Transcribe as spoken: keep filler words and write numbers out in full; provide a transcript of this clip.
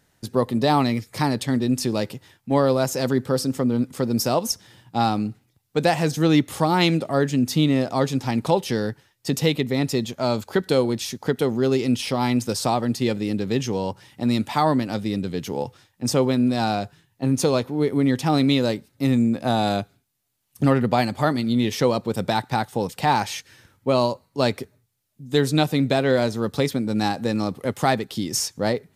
is broken down and kind of turned into like more or less every person from them, for themselves. Um, but that has really primed Argentina, Argentine culture to take advantage of crypto, which crypto really enshrines the sovereignty of the individual and the empowerment of the individual. And so when, uh, and so like w- when you're telling me like in, uh, in order to buy an apartment, you need to show up with a backpack full of cash. Well, like there's nothing better as a replacement than that, than a, a private keys, right?